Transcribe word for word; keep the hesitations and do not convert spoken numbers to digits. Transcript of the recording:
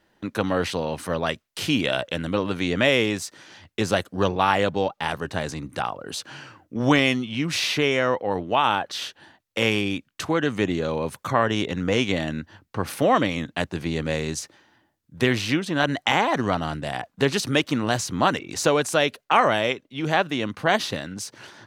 commercial for, like, Kia in the middle of the V M As is, like, reliable advertising dollars. When you share or watch a Twitter video of Cardi and Megan performing at the V M As, there's usually not an ad run on that. They're just making less money. So it's like, all right, you have the impressions,